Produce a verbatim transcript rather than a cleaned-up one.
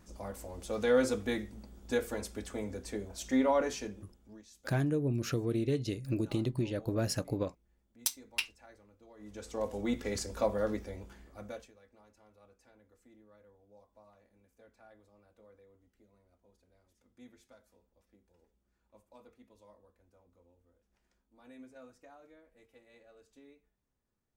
art form. So there is a big difference between the two. Street artists should respect. Kandi ubu mushoborireje ngo utinde kwija kubasa kubaho. You see a bunch of tags on the door, you just throw up a wheat paste and cover everything. I bet you like nine times out of ten a graffiti writer will walk by, and if their tag was on that door, they would be peeling that poster down. But be respectful of people, of other people's artwork, and don't go over it. My name is Ellis Gallagher, aka L S G.